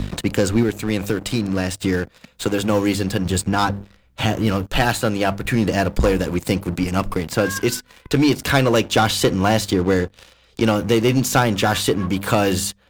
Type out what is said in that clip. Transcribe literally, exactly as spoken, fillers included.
It's because we were three and thirteen last year, so there's no reason to just not ha- you know pass on the opportunity to add a player that we think would be an upgrade. So it's it's to me it's kind of like Josh Sitton last year, where you know they, they didn't sign Josh Sitton because